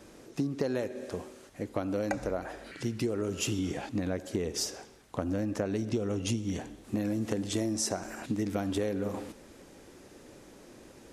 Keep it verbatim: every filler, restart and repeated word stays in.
L'intelletto è quando entra l'ideologia nella Chiesa, quando entra l'ideologia nell'intelligenza del Vangelo.